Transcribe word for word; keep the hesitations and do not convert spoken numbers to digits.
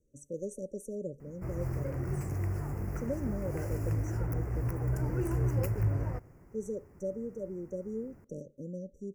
For this episode of Land Life Guidance. To learn more about what the Michigan Lake Republic Council is working on, visit w w w dot m l p